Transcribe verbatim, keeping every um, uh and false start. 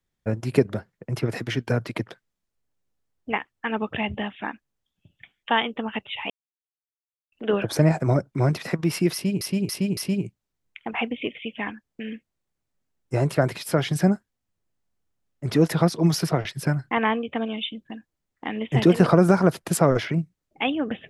دي كدبة، انت ما بتحبيش الدهب، دي كدبة. لا، انا بكره الدهب فعلا. فانت ما خدتش حاجه. طب دورك. ثانية واحدة، ما هو ما هو انت بتحبي سي اف سي سي سي سي انا بحب سي اف سي فعلا. مم. يعني انت ما عندكش تسعة وعشرين سنة؟ انت قلتي خلاص ام تسعة وعشرين سنة. انا عندي تمانية وعشرين سنه. انا لسه انت قلتي هجدد. خلاص داخلة في ال تسعة وعشرين. ايوه بس